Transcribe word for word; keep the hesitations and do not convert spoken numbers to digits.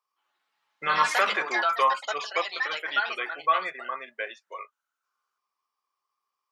Nonostante tutto, lo sport preferito dai cubani rimane il baseball.